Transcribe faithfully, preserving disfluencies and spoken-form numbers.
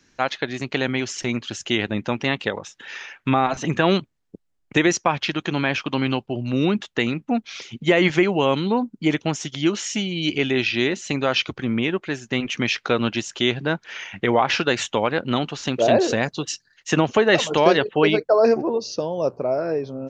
prática dizem que ele é meio centro-esquerda, então tem aquelas. Mas, então, teve esse partido que no México dominou por muito tempo, e aí veio o AMLO, e ele conseguiu se eleger, sendo acho que o primeiro presidente mexicano de esquerda, eu acho, da história, não estou cem por cento Sério? certo. Se não foi da Não, mas história, teve, teve foi. aquela revolução lá atrás, né?